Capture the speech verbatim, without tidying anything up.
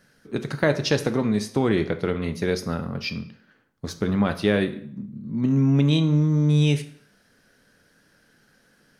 Это какая-то часть огромной истории, которую мне интересно очень воспринимать. Я, мне не